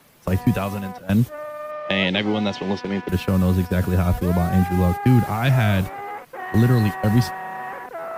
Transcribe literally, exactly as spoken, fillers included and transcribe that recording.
It's like two thousand ten. And everyone that's been listening to the show knows exactly how I feel about Andrew Luck. Dude, I had literally every